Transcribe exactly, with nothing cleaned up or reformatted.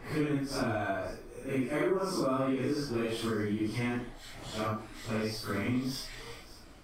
And it's, uh, like, every once in a while you get this glitch where you can't jump play springs.